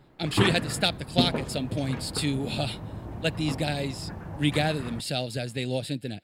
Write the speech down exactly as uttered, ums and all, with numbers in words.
I'm sure you had to stop the clock at some points to uh, let these guys regather themselves as they lost internet.